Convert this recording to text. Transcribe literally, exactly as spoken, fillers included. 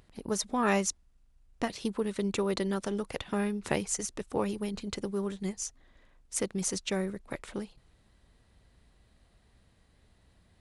It was wise, but he would have enjoyed another look at home faces before he went into the wilderness, said Missus Joe regretfully.